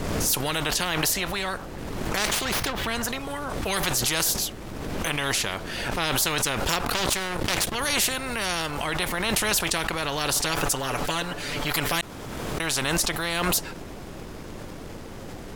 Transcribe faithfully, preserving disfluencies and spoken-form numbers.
It's one at a time to see if we are actually still friends anymore, or if it's just inertia. Um, so it's a pop culture exploration, um, our different interests. We talk about a lot of stuff. It's a lot of fun. You can find Twitters and Instagrams.